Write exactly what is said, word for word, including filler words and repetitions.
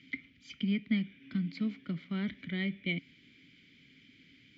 секретная концовка far cry пять.